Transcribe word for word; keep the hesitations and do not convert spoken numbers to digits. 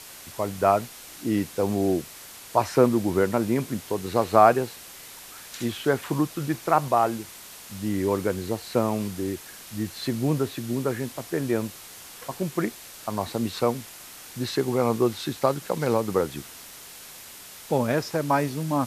de qualidade e estamos passando o governo a limpo em todas as áreas. Isso é fruto de trabalho, de organização, de, de segunda a segunda a gente está peleando para cumprir a nossa missão de ser governador desse estado, que é o melhor do Brasil. Bom, essa é mais uma